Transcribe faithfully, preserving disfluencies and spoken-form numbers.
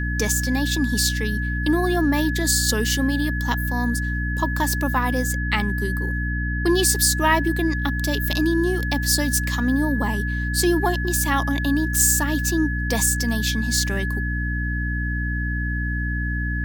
Destination History in all your major social media platforms, podcast providers, and Google. When you subscribe, you'll get an update for any new episodes coming your way, so you won't miss out on any exciting Destination Historical